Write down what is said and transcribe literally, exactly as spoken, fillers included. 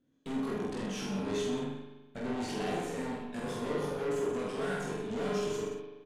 incompetent journalisme, maar dat misleidt en, en we gelogen over wat later juist de